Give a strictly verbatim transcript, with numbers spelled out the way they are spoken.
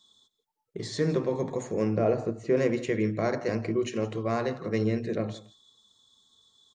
Essendo poco profonda, la stazione riceve in parte anche luce naturale proveniente dallo